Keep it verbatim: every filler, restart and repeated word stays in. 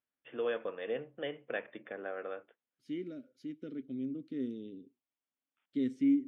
Sí lo voy a poner en, en práctica, la verdad. Sí, la, sí, te recomiendo que, que sí,